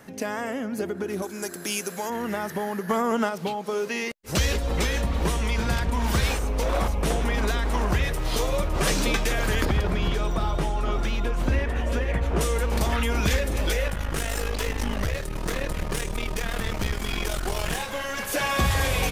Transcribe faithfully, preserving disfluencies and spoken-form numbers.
Times everybody hoping they could be the one. I was born to run, I was born for this. Whip, whip, run me like a racehorse, pull me like a ripcord, break me down and build me up. I wanna be the slip, slip, word upon your lip, lip, rather than you rip, rip, break me down and build me up. Whatever it takes.